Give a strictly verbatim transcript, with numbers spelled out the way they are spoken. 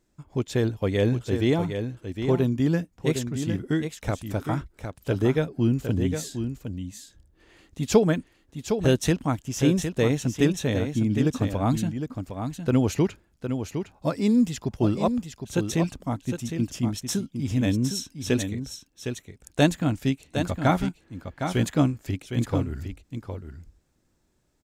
Hotel Royal Riviera på den lille eksklusive ø Cap Ferrat, der ligger uden for Nice. Uden for Nice. De to mænd de to havde tilbragt de seneste dage som deltagere i en lille konference, en lille konference der nu var slut. Der nu var slut. Og inden de skulle bryde op, de skulle så tilbragte de en times tid i hinandens selskab. selskab. Danskeren fik en kop kaffe, en kop kaffe. Svenskeren fik en kold øl. En kold øl.